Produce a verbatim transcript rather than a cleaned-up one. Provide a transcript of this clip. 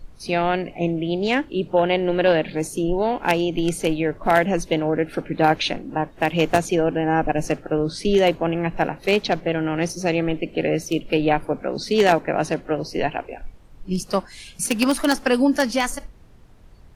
en línea y pone el número del recibo. Ahí dice your card has been ordered for production. La tarjeta ha sido ordenada para ser producida y ponen hasta la fecha, pero no necesariamente quiere decir que ya fue producida o que va a ser producida rápidamente. Listo. Seguimos con las preguntas. Ya se